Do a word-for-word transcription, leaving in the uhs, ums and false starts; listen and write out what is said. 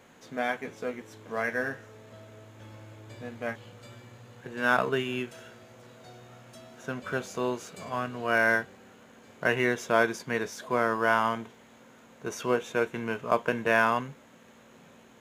Smack it so it gets brighter. Then back. I did not leave some crystals on where right here, so I just made a square around the switch so it can move up and down